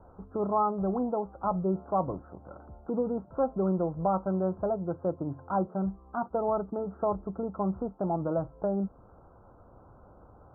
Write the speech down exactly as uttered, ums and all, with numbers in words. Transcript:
is to run the Windows Update Troubleshooter. To do this, press the Windows button, then select the settings icon. Afterwards, make sure to click on System on the left pane